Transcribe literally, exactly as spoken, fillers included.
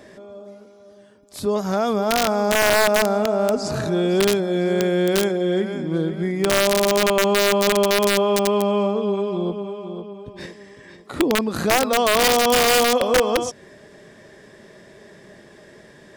تو هم از خیمه بیا کن خلاص